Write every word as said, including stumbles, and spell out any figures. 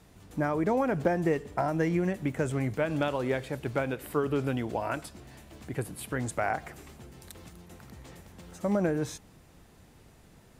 Now we don't want to bend it on the unit because when you bend metal, you actually have to bend it further than you want because it springs back. So I'm going to just